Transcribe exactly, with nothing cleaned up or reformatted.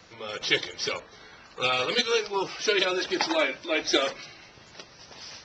uh, chicken. So uh, let me go ahead and we'll show you how this gets light, lights up.